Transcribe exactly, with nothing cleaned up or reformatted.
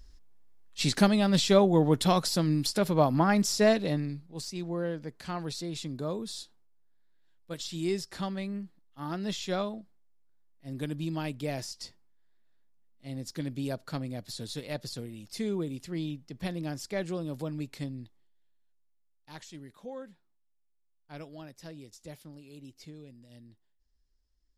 she's coming on the show where we'll talk some stuff about mindset, and we'll see where the conversation goes. But she is coming on the show and going to be my guest. And it's going to be upcoming episodes. So episode eighty-two, eighty-three, depending on scheduling of when we can actually record. I don't want to tell you it's definitely eighty-two and then